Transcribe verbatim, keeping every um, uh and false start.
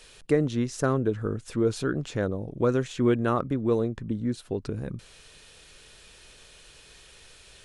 Genji sounded her through a certain channel whether she would not be willing to be useful to him.